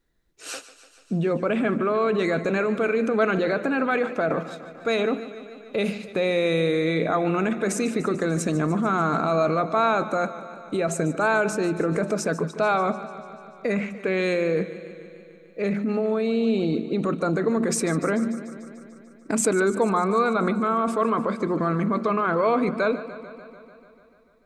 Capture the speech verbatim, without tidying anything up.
Yo, por ejemplo, llegué a tener un perrito, bueno, llegué a tener varios perros, pero este, a uno en específico que le enseñamos a, a dar la pata y a sentarse y creo que hasta se acostaba. Este, es muy importante como que siempre hacerle el comando de la misma forma, pues tipo con el mismo tono de voz y tal.